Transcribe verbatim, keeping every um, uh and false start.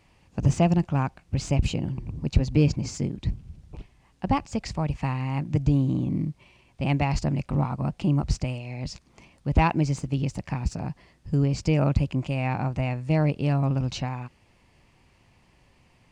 for the seven o'clock reception, which was business suit. About six forty-five, the dean, the ambassador of Nicaragua, came upstairs without Missus Sevilla Sacasa, who is still taking care of their very ill little child.